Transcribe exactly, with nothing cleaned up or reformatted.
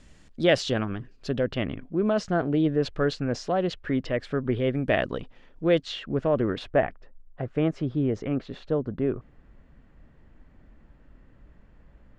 "Yes, gentlemen," said D'Artagnan, "we must not leave this person the slightest pretext for behaving badly, which, with all due respect, I fancy he is anxious still to do."